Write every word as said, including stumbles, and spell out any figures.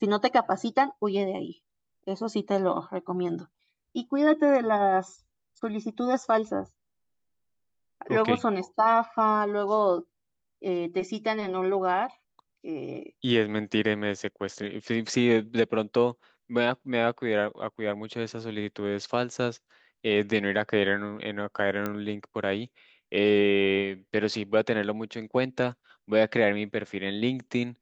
Si no te capacitan, huye de ahí. Eso sí te lo recomiendo. Y cuídate de las solicitudes falsas. Luego Ok. son estafa, luego eh, te citan en un lugar. eh, Y es mentira y me secuestren. Sí, sí, de de pronto me voy a, me voy a cuidar, a cuidar mucho de esas solicitudes falsas, eh, de no ir a caer en un, en no caer en un link por ahí. Eh, pero sí, voy a tenerlo mucho en cuenta. Voy a crear mi perfil en LinkedIn.